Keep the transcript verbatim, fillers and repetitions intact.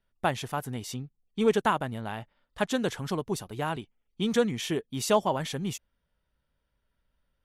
办事发自内心，因为这大半年来，她真的承受了不小的压力。银哲女士已消化完神秘学